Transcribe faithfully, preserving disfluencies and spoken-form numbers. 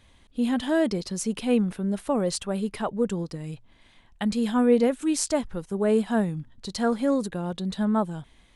He had heard it as he came from the forest where he cut wood all day, and he hurried every step of the way home to tell Hildegard and her mother.